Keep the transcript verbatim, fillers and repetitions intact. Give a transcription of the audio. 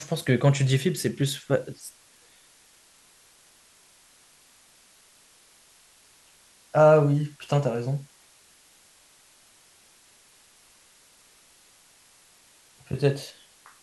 je pense que quand tu dis fibre, c'est plus. fa- Ah oui, putain, t'as raison. Peut-être.